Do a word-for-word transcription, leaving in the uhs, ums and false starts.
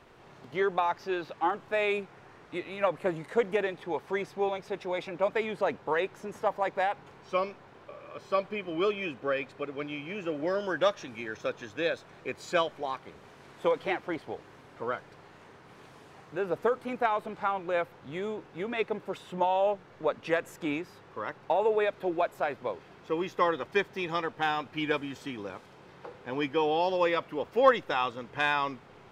gearboxes, aren't they, you, you know, because you could get into a free spooling situation, don't they use like brakes and stuff like that? Some, uh, some people will use brakes, but when you use a worm reduction gear such as this, it's self-locking. So it can't free spool? Correct. This is a thirteen thousand pound lift. You, you make them for small, what, jet skis? Correct. All the way up to what size boat? So we start at a fifteen hundred pound P W C lift, and we go all the way up to a forty thousand pound